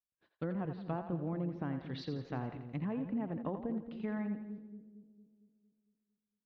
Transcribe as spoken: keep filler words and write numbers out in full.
Learn how to spot the warning signs for suicide and how you can have an open, caring,